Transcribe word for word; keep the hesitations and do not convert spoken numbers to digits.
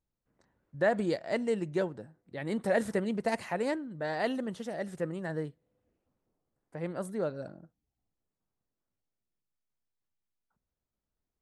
ده بيقلل الجوده. يعني انت ال ألف وثمانين بتاعك حاليا بقى اقل من شاشه ألف وثمانين عاديه. فاهم قصدي ولا؟